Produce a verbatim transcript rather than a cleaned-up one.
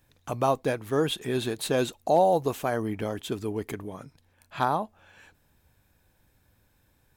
about that verse is it says all the fiery darts of the wicked one. How?